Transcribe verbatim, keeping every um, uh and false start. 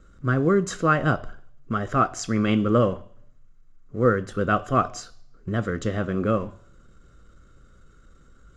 My words fly up, my thoughts remain below. Words without thoughts never to heaven go.